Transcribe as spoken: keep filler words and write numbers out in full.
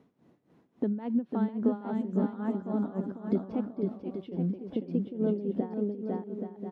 The magnifying glass is an icon of detective fiction, particularly that